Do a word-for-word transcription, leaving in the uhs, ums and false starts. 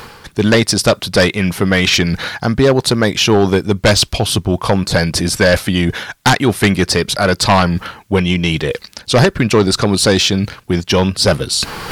the latest up-to-date information and be able to make sure that the best possible content is there for you at your fingertips at a time when you need it. So I hope you enjoyed this conversation with John Severs.